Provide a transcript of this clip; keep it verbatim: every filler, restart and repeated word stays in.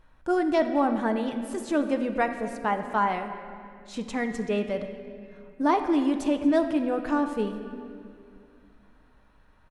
Go and get warm, honey, and sister'll give you breakfast by the fire. She turned to David. Likely you take milk in your coffee.